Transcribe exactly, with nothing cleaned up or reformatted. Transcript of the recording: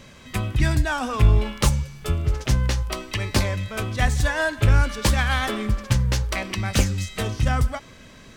You know, whenever Jackson comes a shining, and my sister Shara.